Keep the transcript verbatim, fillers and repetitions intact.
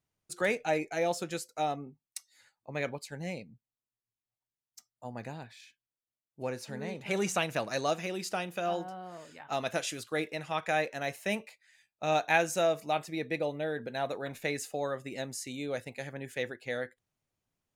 great. I, I also just, um, oh my God, what's her name? Oh my gosh. What is her Who name? Haley Steinfeld. I love Haley Steinfeld. Oh, yeah. Um, I thought she was great in Hawkeye. And I think uh, as of, not to be a big old nerd, but now that we're in phase four of the M C U, I think I have a new favorite character.